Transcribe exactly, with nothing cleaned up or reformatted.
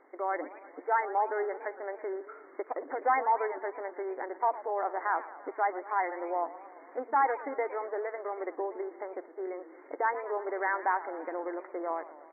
the garden, the giant mulberry and persimmon trees, the t- giant mulberry and persimmon trees, and the top floor of the house, which rises higher than the wall. Inside are two bedrooms, a living room with a gold leaf painted ceiling, a dining room with a round balcony that overlooks the yard.